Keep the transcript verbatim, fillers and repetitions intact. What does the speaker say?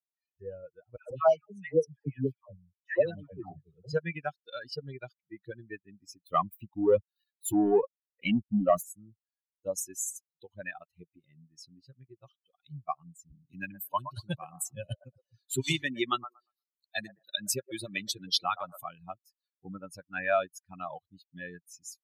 Der, der, aber das war schon sehr inspiriert von. Ja, ja, ich habe mir gedacht, ich habe mir gedacht, wie können wir denn diese Trump-Figur so enden lassen, dass es doch eine Art Happy End ist. Und ich habe mir gedacht, ein Wahnsinn, in einem freundlichen Wahnsinn. Ja. So wie wenn jemand, eine, ein sehr böser Mensch einen Schlaganfall hat, wo man dann sagt, naja, jetzt kann er auch nicht mehr, jetzt ist